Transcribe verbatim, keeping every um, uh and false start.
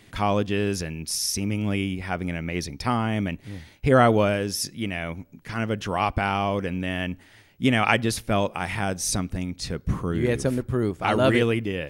colleges and seemingly having an amazing time. And yeah. here I was, you know, kind of a dropout. And then, you know, I just felt I had something to prove. You had something to prove. I, I really it. did.